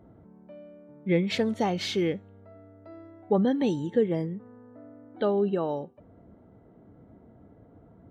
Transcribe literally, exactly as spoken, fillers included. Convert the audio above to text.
人生在世，我们每一个人都有